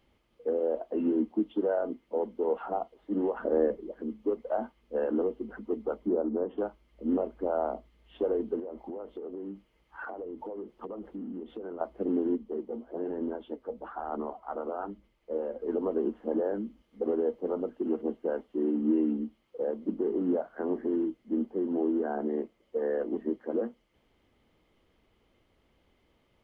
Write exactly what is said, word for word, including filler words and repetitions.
ayay ku jiraan oo dooxa si wax yani god ah laba saddex god baa ku yaal meesha marka shalay dagaalku waa socday xalay koob tobankii iyo shan iyo labaatan minid bay damxeen meesha ka baxaan oo cararaan ciidamada Israa'iil dabadeetna markii la rasaasayay dib u yaaceen wixii dhintay mooyaane wixii kale